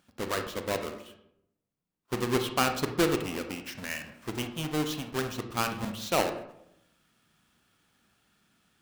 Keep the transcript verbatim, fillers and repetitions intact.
the rights of others, for the responsibility of each man, for the evils he brings upon himself,